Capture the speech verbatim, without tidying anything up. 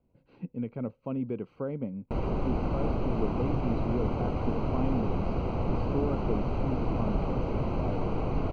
in a kind of funny bit of framing, he tries to relate these real facts to the findings historically through the context of the Bible.